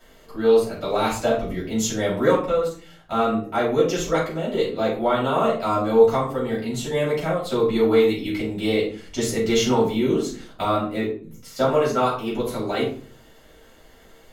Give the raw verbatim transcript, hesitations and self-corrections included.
Reels at the last step of your Instagram reel post, um, I would just recommend it. Like, why not? Um, it will come from your Instagram account, so it'll be a way that you can get just additional views. Um, if someone is not able to like